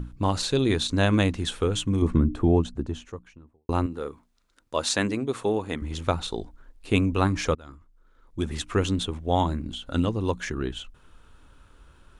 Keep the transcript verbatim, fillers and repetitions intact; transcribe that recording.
Marsilius now made his first movement towards the destruction of Orlando by sending before him his vassal, King Blanchardin, with his presents of wines and other luxuries.